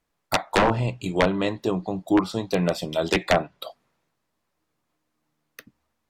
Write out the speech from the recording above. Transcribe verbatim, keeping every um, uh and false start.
Acoge igualmente un concurso internacional de canto.